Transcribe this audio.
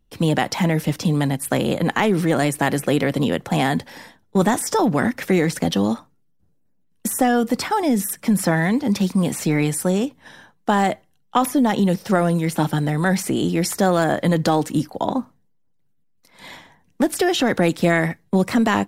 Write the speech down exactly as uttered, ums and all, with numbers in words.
me about ten or fifteen minutes late, and I realize that is later than you had planned. Will that still work for your schedule? So the tone is concerned and taking it seriously, but also not, you know, throwing yourself on their mercy. You're still a, an adult equal. Let's do a short break here. We'll come back